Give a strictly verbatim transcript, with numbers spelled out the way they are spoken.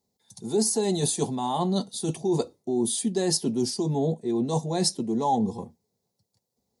Vessaigne-sur-Marne se trouve au sud-est de Chaumont et au nord-ouest de Langres.